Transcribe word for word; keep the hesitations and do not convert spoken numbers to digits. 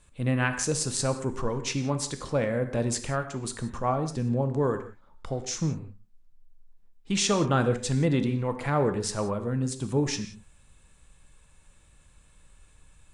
In an access of self-reproach, he once declared that his character was comprised in one word: poltroon. He showed neither timidity nor cowardice, however, in his devotion.